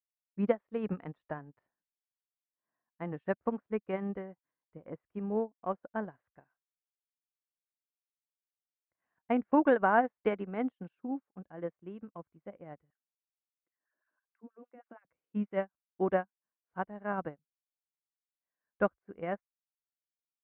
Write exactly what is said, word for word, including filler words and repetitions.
wie das Leben entstand. Eine Schöpfungslegende der Eskimo aus Alaska. Ein Vogel war es, der die Menschen schuf und alles Leben auf dieser Erde. Tulungasak hieß er oder Vater Rabe. Doch zuerst